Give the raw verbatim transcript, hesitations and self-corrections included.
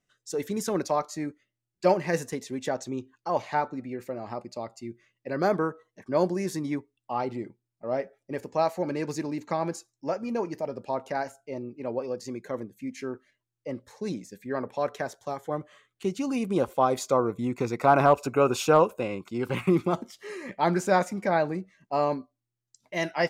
So if you need someone to talk to, don't hesitate to reach out to me. I'll happily be your friend. I'll happily talk to you. And remember, if no one believes in you, I do. All right. And if the platform enables you to leave comments, let me know what you thought of the podcast and, you know, what you'd like to see me cover in the future. And please, if you're on a podcast platform, could you leave me a five-star review? Because it kind of helps to grow the show. Thank you very much. I'm just asking kindly. Um, and I